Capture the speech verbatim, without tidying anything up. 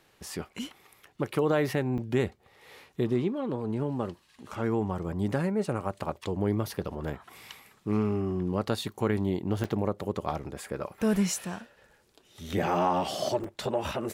ですよ。まあ、兄弟船で、で今の日本丸海王丸はにだいめじゃなかったかと思いますけどもね、うーん私これに乗せてもらったことがあるんですけど、どうでした？いやー本当の反